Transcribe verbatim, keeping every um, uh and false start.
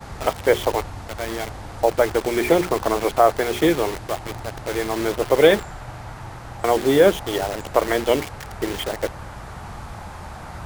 spesso quan feien el plec de condicions, com que no s'estava fent així, doncs va fer l'expedient el mes de febrer, en els dies, i ara ens permet doncs, iniciar aquest